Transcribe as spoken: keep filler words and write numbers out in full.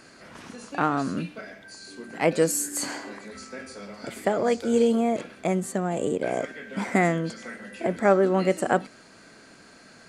Um, I just felt like eating it, and so I ate it. And I probably won't get to up